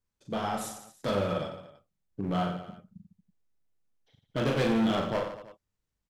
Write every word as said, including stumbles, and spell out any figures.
บาสเตอร์คุณบาสมันจะเป็นเอ่อพอร์ต